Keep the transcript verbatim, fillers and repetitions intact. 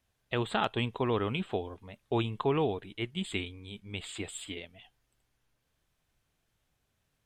È usato in colore uniforme o in colori e disegni messi assieme.